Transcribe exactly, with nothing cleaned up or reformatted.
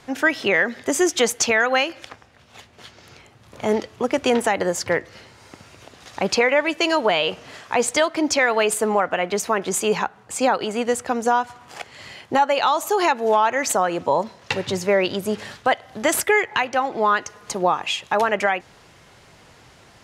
And for here, this is just tearaway. And look at the inside of the skirt. I teared everything away. I still can tear away some more, but I just wanted you to see how, see how easy this comes off. Now they also have water soluble, which is very easy, but this skirt I don't want to wash. I want to dry.